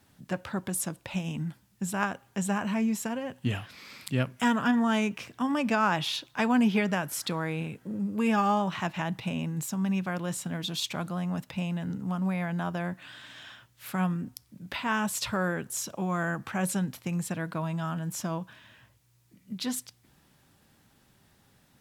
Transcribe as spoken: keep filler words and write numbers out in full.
the purpose of pain. Is that is that how you said it? Yeah. Yep. And I'm like, oh my gosh, I want to hear that story. We all have had pain. So many of our listeners are struggling with pain in one way or another, from past hurts or present things that are going on. And so just